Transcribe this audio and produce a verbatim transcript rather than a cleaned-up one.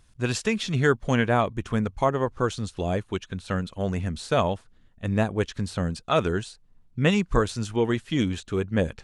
The distinction here pointed out between the part of a person's life which concerns only himself and that which concerns others, many persons will refuse to admit.